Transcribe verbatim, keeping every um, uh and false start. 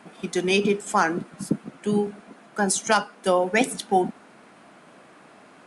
he donated funds to construct the Westport